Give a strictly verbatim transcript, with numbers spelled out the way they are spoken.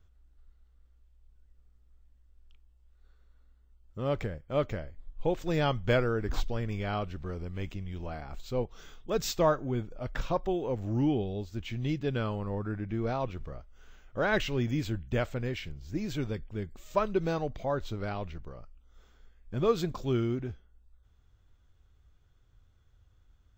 Okay, okay. Hopefully I'm better at explaining algebra than making you laugh. So let's start with a couple of rules that you need to know in order to do algebra. Or actually, these are definitions. These are the, the fundamental parts of algebra. And those include